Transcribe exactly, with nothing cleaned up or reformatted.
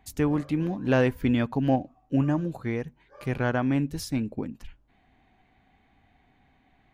Este último la definió como "una mujer que raramente se encuentra".